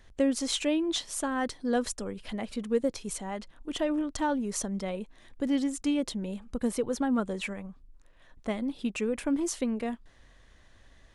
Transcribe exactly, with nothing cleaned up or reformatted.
There's a strange, sad love story connected with it, he said, which I will tell you some day, but it is dear to me because it was my mother's ring. Then he drew it from his finger